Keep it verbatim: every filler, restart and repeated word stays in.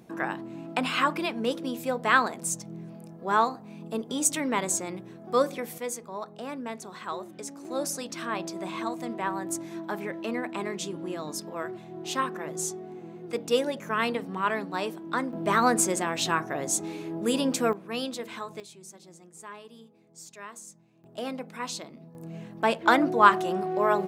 And how can it make me feel balanced? Well, in Eastern medicine, both your physical and mental health is closely tied to the health and balance of your inner energy wheels, or chakras. The daily grind of modern life unbalances our chakras, leading to a range of health issues such as anxiety, stress, and depression. By unblocking or